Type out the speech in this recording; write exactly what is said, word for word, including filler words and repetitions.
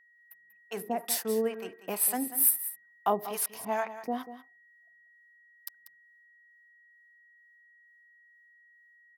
Is that truly the essence of his character?